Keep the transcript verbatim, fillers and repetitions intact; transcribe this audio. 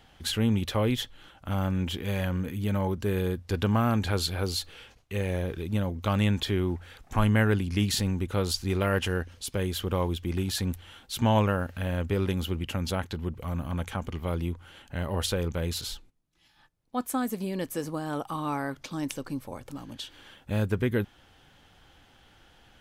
extremely tight, and um, you know the the demand has has uh, you know gone into primarily leasing, because the larger space would always be leasing. Smaller uh, buildings will be transacted with, on on a capital value uh, or sale basis. What size of units as well are clients looking for at the moment? Uh, the bigger